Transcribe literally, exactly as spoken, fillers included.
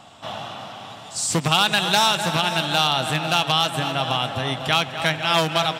सुभान अल्लाह सुभान अल्लाह, जिंदाबाद जिंदाबाद। भाई क्या कहना उमर